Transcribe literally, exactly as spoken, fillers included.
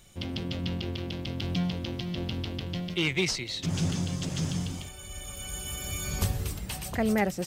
Ειδήσεις. Καλημέρα σας.